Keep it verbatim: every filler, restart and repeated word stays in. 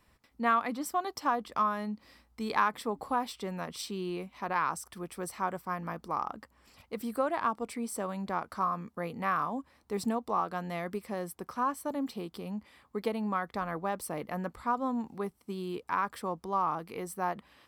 Now, I just want to touch on the actual question that she had asked, which was how to find my blog. If you go to apple tree sewing dot com right now, there's no blog on there because the class that I'm taking, we're getting marked on our website. And the problem with the actual blog is that